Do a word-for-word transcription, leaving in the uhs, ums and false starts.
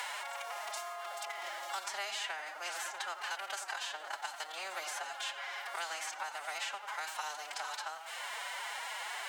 On today's show, we listen to a panel discussion about the new research released by the Racial Profiling Data